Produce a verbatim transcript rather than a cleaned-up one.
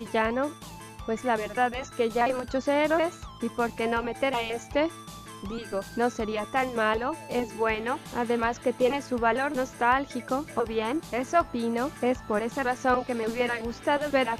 villano, pues la verdad es que ya hay muchos héroes, y por qué no meter a este. Digo, no sería tan malo, es bueno, además que tiene su valor nostálgico, o bien, eso opino, es por esa razón que me hubiera gustado ver a